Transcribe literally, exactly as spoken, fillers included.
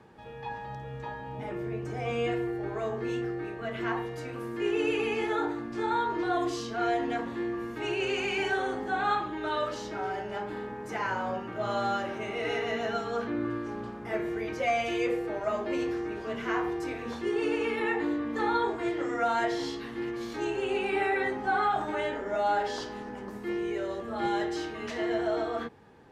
Every day for a week we would have to feel the motion, feel the motion down the hill. Every day for a week we would have to hear the wind rush, hear the wind rush, and feel the chill.